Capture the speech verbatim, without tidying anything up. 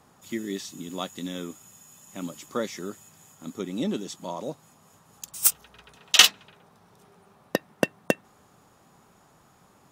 curious and you'd like to know how much pressure I'm putting into this bottle,